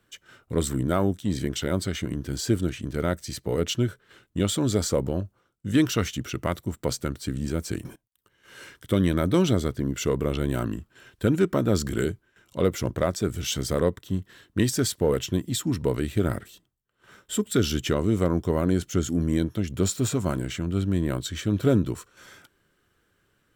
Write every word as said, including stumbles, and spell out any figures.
Rozwój nauki i zwiększająca się intensywność interakcji społecznych niosą za sobą w większości przypadków postęp cywilizacyjny. Kto nie nadąża za tymi przeobrażeniami, ten wypada z gry o lepszą pracę, wyższe zarobki, miejsce w społecznej i służbowej hierarchii. Sukces życiowy warunkowany jest przez umiejętność dostosowania się do zmieniających się trendów,